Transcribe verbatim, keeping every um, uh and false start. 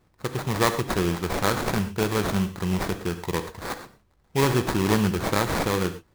Kako smo započeli sa sastankom, predlažem promišljati o krotkosti. Ulazeći u vrijeme do sastanka ove